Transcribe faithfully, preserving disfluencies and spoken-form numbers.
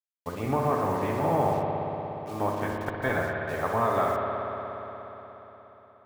Unimos, nos reunimos, nos esperan, llegamos a la